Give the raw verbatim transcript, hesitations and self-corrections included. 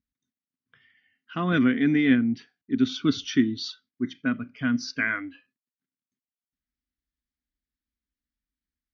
However, in the end, it is Swiss cheese, which Babbitt can't stand.